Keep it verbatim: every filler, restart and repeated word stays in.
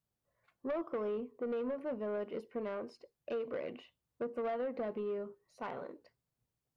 Locally, the name of the village is pronounced "Abridge", with the letter W silent.